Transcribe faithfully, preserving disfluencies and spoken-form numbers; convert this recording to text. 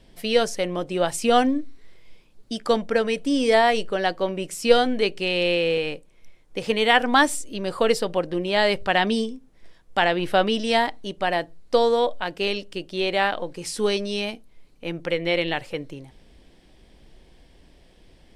Desafíos en motivación y comprometida y con la convicción de que de generar más y mejores oportunidades para mí, para mi familia y para todo aquel que quiera o que sueñe emprender en la Argentina.